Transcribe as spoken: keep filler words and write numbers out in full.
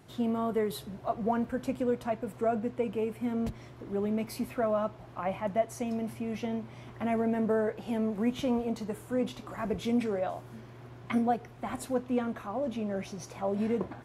chemo. There's one particular type of drug that they gave him that really makes you throw up. I had that same infusion, and I remember him reaching into the fridge to grab a ginger ale. And like, that's what the oncology nurses tell you to